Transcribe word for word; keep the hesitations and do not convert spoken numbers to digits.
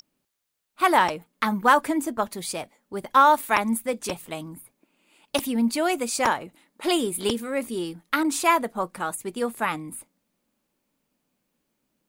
Hello and welcome to Bottleship with our friends the Jifflings. If you enjoy the show, please leave a review and share the podcast with your friends.